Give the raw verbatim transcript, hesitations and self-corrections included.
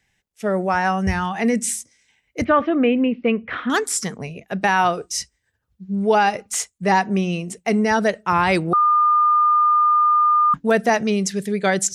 for a while now. And it's it's also made me think constantly about what that means. And now that I what that means with regards